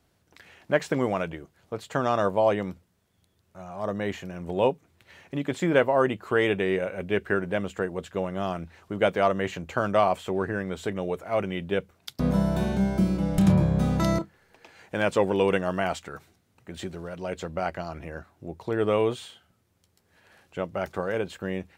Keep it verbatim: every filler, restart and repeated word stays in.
Next thing we want to do, let's turn on our volume uh, automation envelope. And you can see that I've already created a, a dip here to demonstrate what's going on. We've got the automation turned off, so we're hearing the signal without any dip. And that's overloading our master. You can see the red lights are back on here. We'll clear those, jump back to our edit screen,